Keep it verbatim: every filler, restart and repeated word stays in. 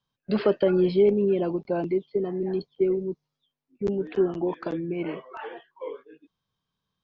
dufatanyije n'Inkeragutabara ndetse na Minisiteri y'Umutungo Kamere